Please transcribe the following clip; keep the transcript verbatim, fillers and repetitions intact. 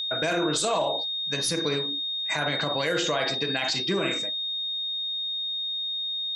a better result than simply having a couple airstrikes that didn't actually do anything.